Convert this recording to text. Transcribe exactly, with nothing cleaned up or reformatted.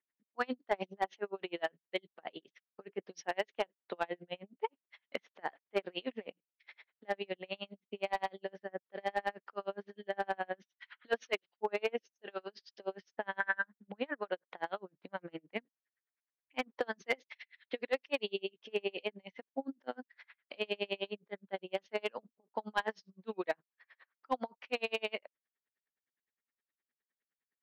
cuenta en la seguridad del país, porque tú sabes que actualmente está terrible la violencia, los atracos, las, los secuestros, todo está muy alborotado últimamente. Entonces, yo creo que, di- que en ese punto eh, intentaría ser un poco más dura, como que